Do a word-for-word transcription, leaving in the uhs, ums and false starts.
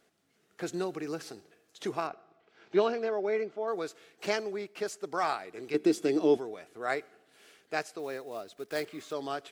because nobody listened. It's too hot. The only thing they were waiting for was, can we kiss the bride and get this thing over with, right? That's the way it was. But thank you so much.